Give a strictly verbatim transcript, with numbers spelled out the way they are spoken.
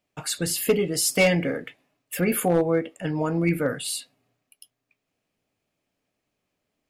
was fitted as standard, three forward and one reverse.